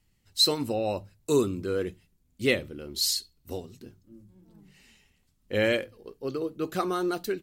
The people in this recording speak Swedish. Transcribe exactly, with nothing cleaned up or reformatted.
som var under djävulens våld. Eh, och då, då kan man naturligtvis